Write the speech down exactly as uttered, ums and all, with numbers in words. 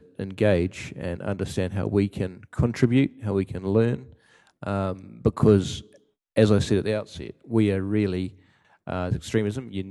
engage and understand how we can contribute, how we can learn, um, because, as I said at the outset, we are really uh, extremism. You